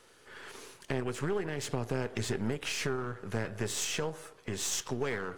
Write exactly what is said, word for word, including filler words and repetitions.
And what's really nice about that is it makes sure that this shelf is square